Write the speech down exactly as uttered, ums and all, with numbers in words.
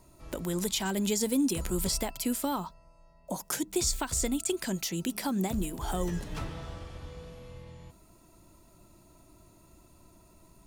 But will the challenges of India prove a step too far? Or could this fascinating country become their new home?